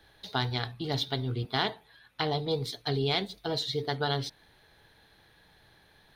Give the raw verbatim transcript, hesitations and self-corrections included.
Espanya i l'espanyolitat, elements aliens a la societat valenciana.